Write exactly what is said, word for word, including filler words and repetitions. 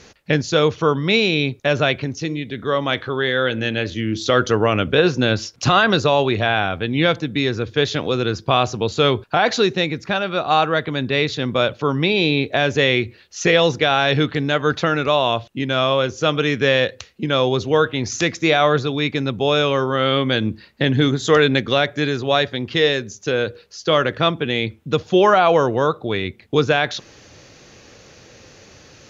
And so for me, as I continued to grow my career, and then as you start to run a business, time is all we have, and you have to be as efficient with it as possible. So I actually think it's kind of an odd recommendation, but for me, as a sales guy who can never turn it off, you know, as somebody that, you know, was working sixty hours a week in the boiler room and, and who sort of neglected his wife and kids to start a company, the four hour work week was actually